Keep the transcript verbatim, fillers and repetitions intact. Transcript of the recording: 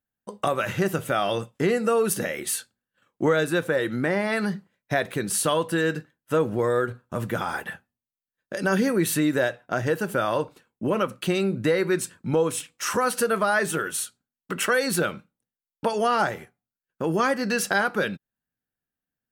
of Ahithophel in those days were as if a man had consulted the word of God. Now here we see that Ahithophel, one of King David's most trusted advisors, betrays him. But why? Why did this happen?